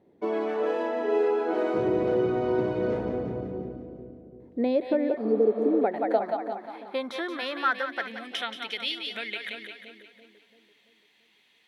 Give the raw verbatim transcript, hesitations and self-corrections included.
நேயர்கள் அனைவருக்கும் வணக்கம். இன்று மே மாதம் பதிமூன்றாம் தேதி வெள்ளிக்கிழமை.